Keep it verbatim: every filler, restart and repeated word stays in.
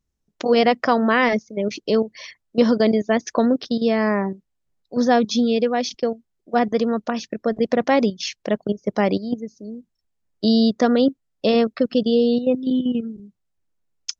poeira acalmasse, né? Eu, eu me organizasse como que ia usar o dinheiro, eu acho que eu guardaria uma parte para poder ir para Paris, para conhecer Paris, assim. E também é o que eu queria ir ali.